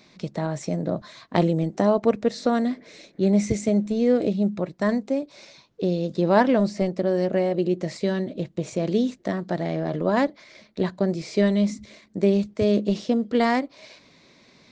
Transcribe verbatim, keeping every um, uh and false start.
que estaba siendo alimentado por personas, y en ese sentido es importante eh, llevarlo a un centro de rehabilitación especialista para evaluar las condiciones de este ejemplar